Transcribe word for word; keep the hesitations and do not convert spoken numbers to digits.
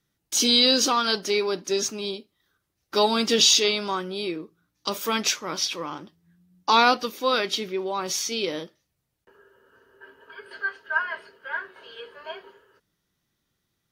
Tears on a date with Disney. Going to Shame on You, a French restaurant. I have the footage if you want to see it. This restaurant is fancy, isn't it?